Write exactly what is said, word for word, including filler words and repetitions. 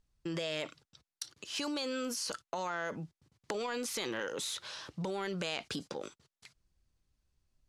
that humans are born sinners, born bad people.